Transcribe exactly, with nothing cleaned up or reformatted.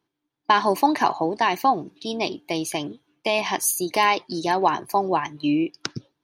八號風球好大風，堅尼地城爹核士街而家橫風橫雨